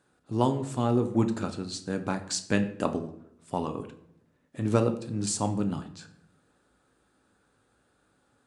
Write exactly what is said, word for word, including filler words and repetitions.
A long file of woodcutters, their backs bent double, followed, enveloped in the sombre night.